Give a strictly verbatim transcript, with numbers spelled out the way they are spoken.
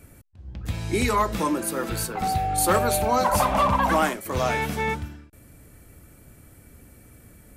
E R Plumbing Services. Service once, client for life.